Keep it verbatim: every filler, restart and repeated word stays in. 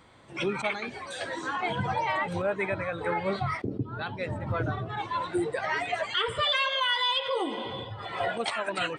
ভুলছ নাই মোরা দিকে কালকে বল গান গাইছে কয়টা দুইটা। আসসালামু আলাইকুম। অবস্থা কোনা